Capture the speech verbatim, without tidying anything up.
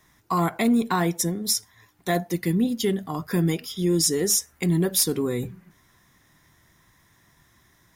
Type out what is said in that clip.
are any items that the comedian or comic uses in an absurd way.